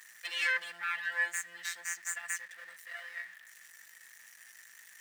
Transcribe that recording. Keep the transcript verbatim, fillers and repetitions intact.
Monroe's initial successor toward a failure.